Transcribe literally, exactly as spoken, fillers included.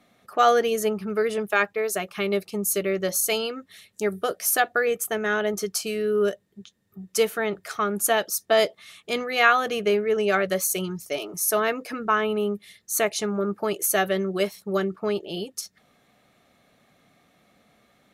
Qualities and conversion factors I kind of consider the same. Your book separates them out into two different concepts, but in reality they really are the same thing. So I'm combining section one point seven with one point eight.